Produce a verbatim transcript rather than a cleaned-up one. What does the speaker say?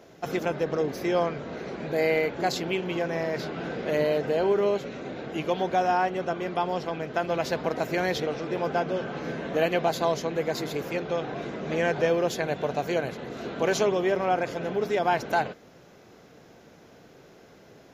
Cifras de producción de casi mil millones eh, de euros y como cada año también vamos aumentando las exportaciones y los últimos datos del año pasado son de casi seiscientos millones de euros en exportaciones. Por eso el Gobierno de la región de Murcia va a estar